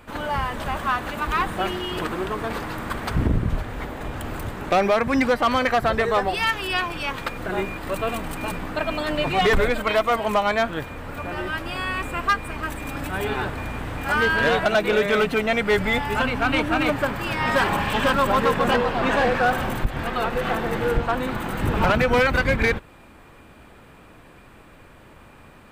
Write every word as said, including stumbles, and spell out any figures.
Bulan sehat, terima kasih. Foto dulu kan. Tahun baru pun juga sama nih Kak Sandi apa mau? Iya iya iya. Sandi, foto dong. Perkembangan baby. Dia baby seperti apa perkembangannya? Perkembangannya sehat sehat semuanya. Ayo. Sandi, ya, kan lagi lucu-lucunya nih baby. Sandi, Sandi, Sandi. Bisa, bisa dong foto foto bisa. Foto. Sandi. Karena dia boleh kan terakhir grid.